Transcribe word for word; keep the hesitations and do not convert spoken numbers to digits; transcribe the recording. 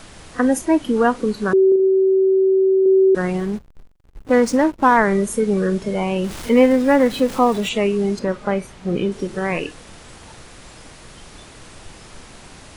I must make you welcome to my Gran. There is no fire in the sitting room today, and it is rather too cold to show you into a place with an empty grate.